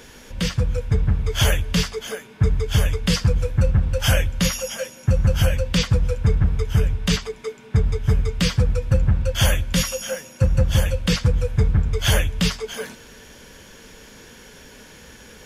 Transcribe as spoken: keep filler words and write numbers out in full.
Hey, hey, hey, hey, hey, hey, hey, hey, hey, hey, hey.